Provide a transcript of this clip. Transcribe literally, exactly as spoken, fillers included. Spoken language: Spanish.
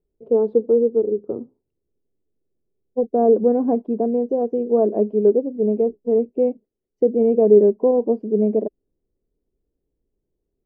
Queda súper, súper rico. Total, bueno, aquí también se hace igual. Aquí lo que se tiene que hacer es que se tiene que abrir el coco, se tiene que